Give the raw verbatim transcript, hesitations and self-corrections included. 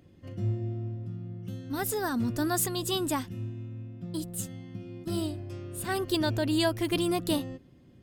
まずは元の隅神社。いち、に、さんきの鳥居をくぐり抜け、